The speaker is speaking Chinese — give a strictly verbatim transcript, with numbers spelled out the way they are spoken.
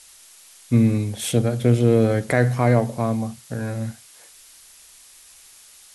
嗯，是的，就是该夸要夸嘛。嗯，